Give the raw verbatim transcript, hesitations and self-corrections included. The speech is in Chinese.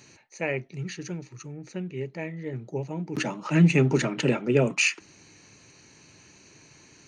在临时政府中分别担任国防部长和安全部长这两个要职。